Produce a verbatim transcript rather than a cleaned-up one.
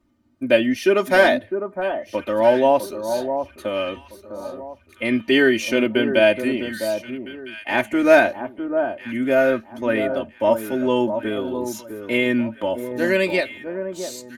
that you should have had, had, but they're all losses, they're all losses to, uh, in theory, should have been bad teams. Bad teams. After that, after that, you gotta play the Buffalo Bills in Buffalo. They're gonna get, they're gonna get